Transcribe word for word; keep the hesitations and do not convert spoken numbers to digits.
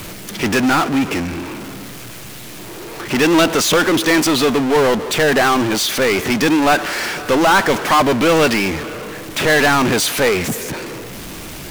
He did not weaken. He didn't let the circumstances of the world tear down his faith. He didn't let the lack of probability tear down his faith.